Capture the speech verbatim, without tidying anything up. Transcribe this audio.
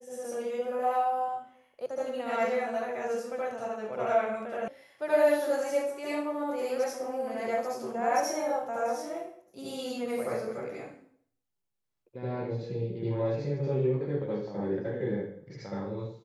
eso yo lloraba, terminaba llegando a la casa súper tarde por haberme perdido. Pero después de cierto tiempo, como te digo, es como uno ya acostumbrarse, adaptarse y me fue súper bien. Claro, sí, igual siento yo que pues ahorita que estamos